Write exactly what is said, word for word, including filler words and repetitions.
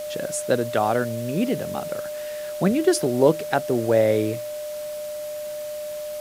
just that a daughter needed a mother. When you just look at the way